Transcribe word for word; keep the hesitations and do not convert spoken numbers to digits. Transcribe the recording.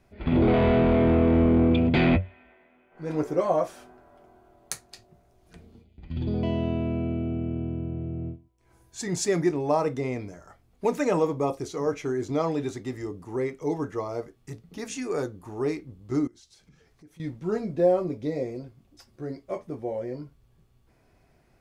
And then with it off, so you can see I'm getting a lot of gain there. One thing I love about this Archer is not only does it give you a great overdrive, it gives you a great boost. If you bring down the gain, bring up the volume,